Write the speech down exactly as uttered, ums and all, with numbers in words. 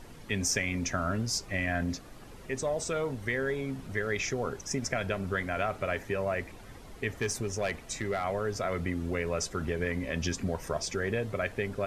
insane turns, and it's also very, very short. It seems kind of dumb to bring that up, but I feel like if this was like two hours, I would be way less forgiving and just more frustrated. But I think like